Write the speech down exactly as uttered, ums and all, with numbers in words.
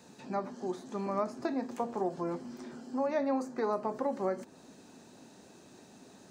на вкус. Думаю, остынет, попробую. Но я не успела попробовать.